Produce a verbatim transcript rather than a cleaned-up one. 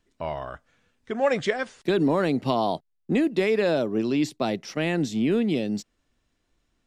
are. Good morning, Jeff. Good morning, Paul. New data released by TransUnion